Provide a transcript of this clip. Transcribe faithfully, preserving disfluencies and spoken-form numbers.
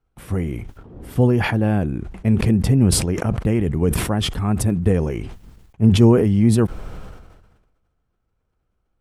free, fully halal, and continuously updated with fresh content daily. Enjoy a user